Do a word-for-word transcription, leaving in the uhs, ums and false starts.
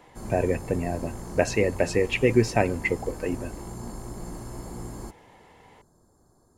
Pergett a nyelve, beszélt, beszélt, s végül szájon csókolta Ivet.